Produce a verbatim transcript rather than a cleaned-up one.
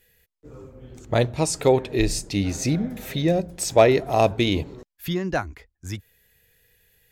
Mein Passcode ist die sieben vier zwei A B. Vielen Dank. Sie